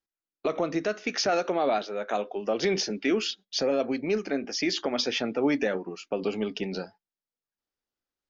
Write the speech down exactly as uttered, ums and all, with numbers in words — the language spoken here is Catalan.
La quantitat fixada com a base de càlcul dels incentius serà de vuit mil trenta-sis coma seixanta-vuit euros pel dos mil quinze.